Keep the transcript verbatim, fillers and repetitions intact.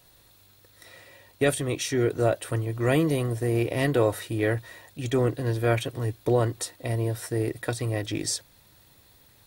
You have to make sure that when you're grinding the end off here, you don't inadvertently blunt any of the cutting edges.